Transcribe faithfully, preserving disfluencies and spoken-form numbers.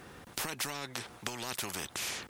Predrag Bulatovic.